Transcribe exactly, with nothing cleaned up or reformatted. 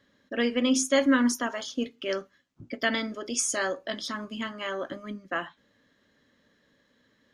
Rwyf yn eistedd mewn ystafell hirgul, gyda'n enfwd isel yn Llanfihangel yng Ngwynfa.